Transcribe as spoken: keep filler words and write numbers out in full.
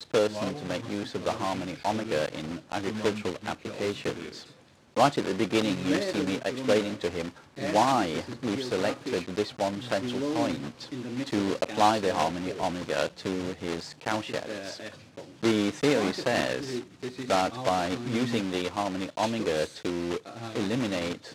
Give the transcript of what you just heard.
person to make use of the Harmony Omega in agricultural applications. Right at the beginning, you see me explaining to him why we've selected this one central point to apply the Harmony Omega to his cowsheds. The theory says that by using the Harmony Omega to eliminate